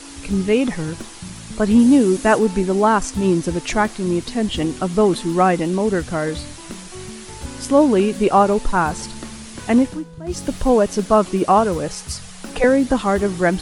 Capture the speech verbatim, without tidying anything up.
conveyed her, but he knew that would be the last means of attracting the attention of those who ride in motor cars. Slowly the auto passed, and if we placed the poets above the autoists, carried the heart of Rem